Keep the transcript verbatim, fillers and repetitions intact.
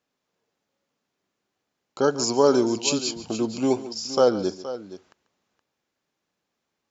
как звали учить люблю салли